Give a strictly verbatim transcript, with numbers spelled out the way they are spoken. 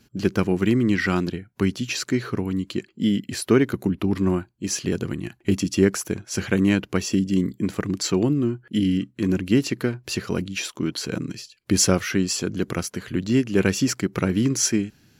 для того времени жанре поэтической хроники и историко-культурного исследования. Эти тексты сохраняют по сей день информационную и энергетико-психологическую ценность. Писавшиеся для простых людей, для российской провинции,